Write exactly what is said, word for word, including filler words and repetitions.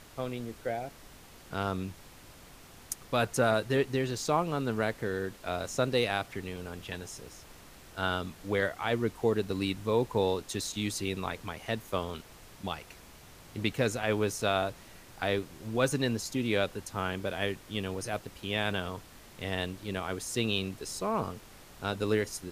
honing your craft. Um, but uh, there, there's a song on the record, uh, Sunday Afternoon on Genesis, um, where I recorded the lead vocal just using like my headphone mic, because I was uh, I wasn't in the studio at the time, but I you know was at the piano, and you know I was singing the song, uh, the lyrics to the,